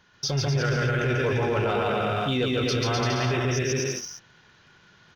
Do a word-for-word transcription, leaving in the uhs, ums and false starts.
Son generalmente por volada y de aproximadamente